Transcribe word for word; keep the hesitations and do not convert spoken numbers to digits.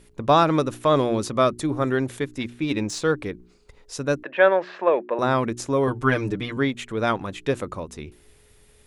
The bottom of the funnel was about two hundred fifty feet in circuit, so that the gentle slope allowed its lower brim to be reached without much difficulty.